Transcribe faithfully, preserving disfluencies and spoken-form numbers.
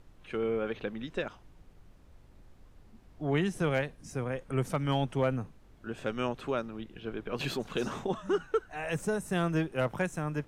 qu'avec la militaire. Oui, c'est vrai, c'est vrai. Le fameux Antoine. Le fameux Antoine, oui, j'avais perdu son prénom. euh, ça, c'est un des. Après, c'est un des